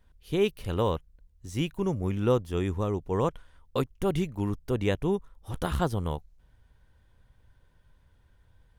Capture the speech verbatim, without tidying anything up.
সেই খেলত যিকোনো মূল্যত জয়ী হোৱাৰ ওপৰত অত্যধিক গুৰুত্ব দিয়াটো হতাশাজনক